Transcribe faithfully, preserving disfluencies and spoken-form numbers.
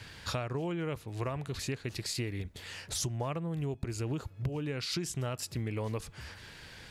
хорроров в рамках всех этих серий. Суммарно у него призовых более шестнадцати миллионов